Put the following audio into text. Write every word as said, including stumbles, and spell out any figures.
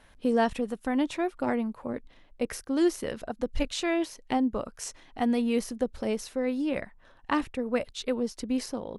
He left her the furniture of Gardencourt, exclusive of the pictures and books and the use of the place for a year, after which it was to be sold.